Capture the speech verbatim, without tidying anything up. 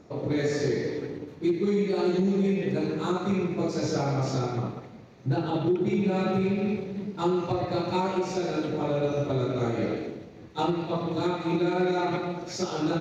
Prese, ito'y layunin ng ating pagsasama-sama na abutin natin ang pagkakaisa ng pananampalataya, ang pagkakilala sa anak